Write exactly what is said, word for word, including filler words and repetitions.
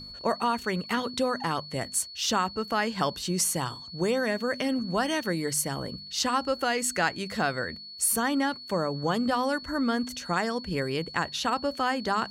or offering outdoor outfits, Shopify helps you sell. Wherever and whatever you're selling, Shopify's got you covered. Sign up for a one dollar per month trial period at shopify dot